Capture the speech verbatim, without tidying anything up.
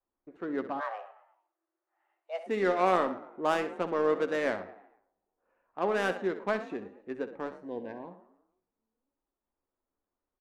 through your body. You see your arm lying somewhere over there. I want to ask you a question. Is it personal now?